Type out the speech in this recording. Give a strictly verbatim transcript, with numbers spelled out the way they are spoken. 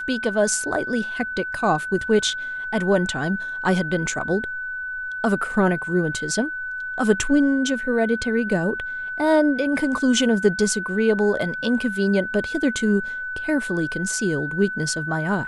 speak of a slightly hectic cough with which, at one time, I had been troubled, of a chronic rheumatism, of a twinge of hereditary gout, and, in conclusion, of the disagreeable and inconvenient but hitherto carefully concealed weakness of my eye.